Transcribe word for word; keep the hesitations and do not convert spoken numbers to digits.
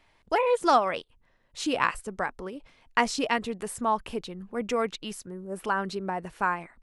"Where's Laurie?" she asked abruptly, as she entered the small kitchen where George Eastman was lounging by the fire.